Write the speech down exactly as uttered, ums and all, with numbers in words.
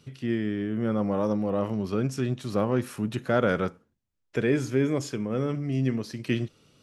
que eu e minha namorada morávamos antes, a gente usava iFood, cara, era três vezes na semana, mínimo, assim, que a gente